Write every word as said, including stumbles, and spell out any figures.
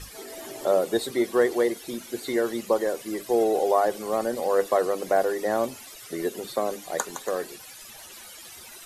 Uh, this would be a great way to keep the C R V bug out vehicle alive and running, or if I run the battery down, leave it in the sun, I can charge it.